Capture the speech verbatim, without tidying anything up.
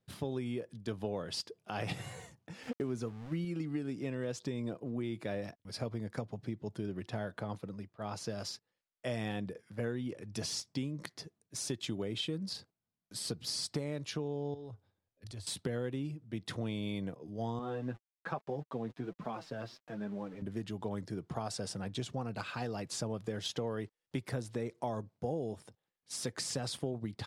fully divorced. I it was a really, really interesting week. I was helping a couple people through the Retire Confidently process, and very distinct situations, substantial disparity between one couple going through the process and then one individual going through the process. And I just wanted to highlight some of their story because they are both successful retirees.